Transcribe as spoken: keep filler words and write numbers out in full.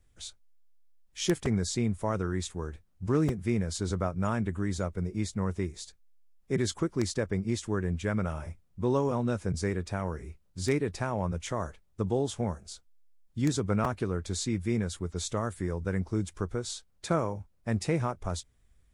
Shifting the scene farther eastward, brilliant Venus is about nine degrees up in the east-northeast. It is quickly stepping eastward in Gemini, below Elnath and Zeta Tauri, Zeta Tau on the chart, the bull's horns. Use a binocular to see Venus with the star field that includes Puppis, Tau, and Tehat Pas.